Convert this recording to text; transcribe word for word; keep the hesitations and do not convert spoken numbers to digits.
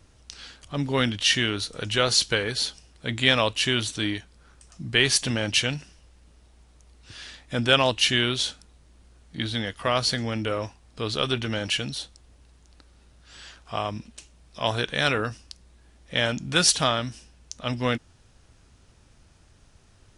I'm going to choose Adjust Space. Again, I'll choose the base dimension, and then I'll choose, using a crossing window, those other dimensions. Um, I'll hit Enter, and this time I'm going